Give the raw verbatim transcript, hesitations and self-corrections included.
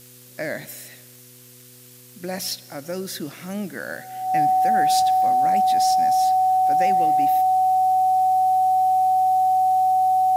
earth. Blessed are those who hunger and thirst for righteousness, for they will be